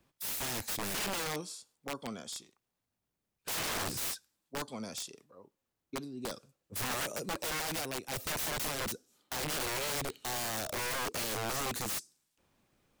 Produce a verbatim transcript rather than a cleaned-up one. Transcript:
Facts, man. Females, work on that shit. Work on that shit, bro. Get it together. And I got like I think sometimes I get annoyed, uh, and annoyed because